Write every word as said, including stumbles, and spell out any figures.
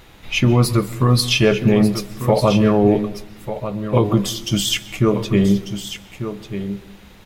She was the first ship named for Admiral Augustus Kilty.